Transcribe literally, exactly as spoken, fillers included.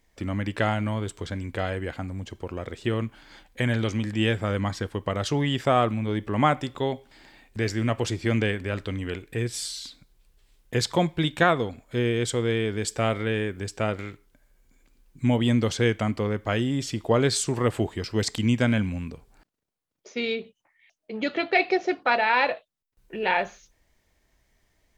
latinoamericano, después en INCAE viajando mucho por la región. En el dos mil diez además se fue para Suiza, al mundo diplomático, desde una posición de, de alto nivel. Es, es complicado eh, eso de, de, estar, eh, de estar moviéndose tanto de país, y cuál es su refugio, su esquinita en el mundo. Sí, yo creo que hay que separar las